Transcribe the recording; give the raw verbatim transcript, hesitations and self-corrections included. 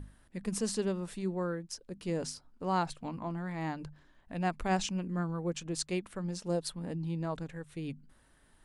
It consisted of a few words, a kiss, the last one, on her hand, and that passionate murmur which had escaped from his lips when he knelt at her feet.